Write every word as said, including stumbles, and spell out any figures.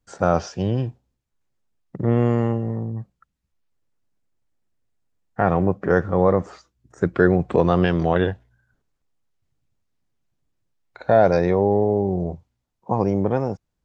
Pensar assim. Hum, caramba, pior que agora você perguntou na memória. Cara, eu. Ó, lembrando.